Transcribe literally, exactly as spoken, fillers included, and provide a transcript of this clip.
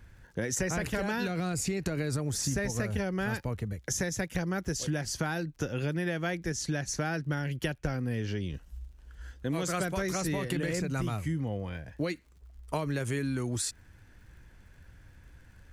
Saint-Sacrement. Laurentien, t'as raison aussi. Saint-Sacrement. Pour, euh, Transport Québec. Saint-Sacrement, t'es oui. sur l'asphalte. René Lévesque, t'es sur l'asphalte. Mais Henri quatre, t'es enneigé. Ah, moi, ce matin, Transport Québec, c'est de la merde. Mon, euh... Oui. Ah, mais la ville aussi.